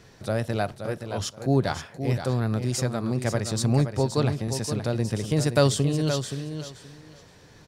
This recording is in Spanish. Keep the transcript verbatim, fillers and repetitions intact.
A través de la red oscura. Esta es una noticia también que apareció hace muy poco. La Agencia Central de Inteligencia de Estados Unidos